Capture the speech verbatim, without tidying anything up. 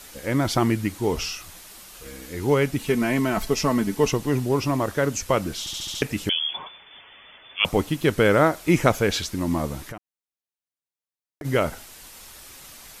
ένας αμυντικός. Εγώ έτυχε να είμαι αυτός ο αμυντικός ο οποίος μπορούσε να μαρκάρει τους πάντες. Έτυχε. Από εκεί και πέρα είχα θέση στην ομάδα.